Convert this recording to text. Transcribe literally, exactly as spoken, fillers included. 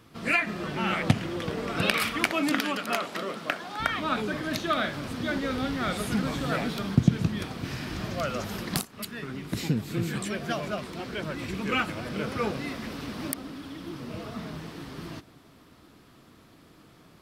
Макс, сокращай! Тебя не нагоняют, а сокращай, шесть метров. Давай, да. Взял, взял, напрягай. Выбрасывай.